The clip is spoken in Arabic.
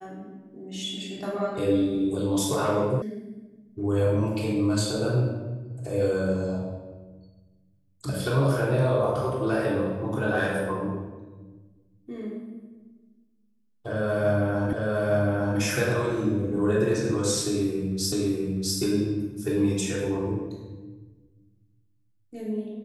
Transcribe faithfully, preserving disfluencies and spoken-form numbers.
مش مش متابعة جدا. ال- المصلحة برضو. وممكن مثلا آه، الأفلام الأخرانية أعتقد كلها حلوة. ممكن العارف برضو. مم. آه، آه، مش فان أوي ل- لولاد رزق، بس بس ستيل فيلم يتشاف برضو. جميل.